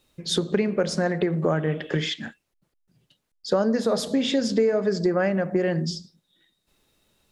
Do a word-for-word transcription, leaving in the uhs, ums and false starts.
Supreme Personality of Godhead, Krishna. So on this auspicious day of his divine appearance,